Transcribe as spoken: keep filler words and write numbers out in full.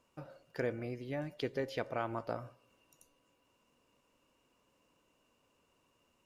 κρεμμύδια και τέτοια πράματα.